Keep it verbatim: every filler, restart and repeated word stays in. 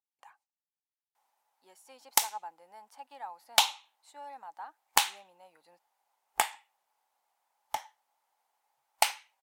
예스이십사가 만드는 책이라웃은 수요일마다 유혜민의 요즘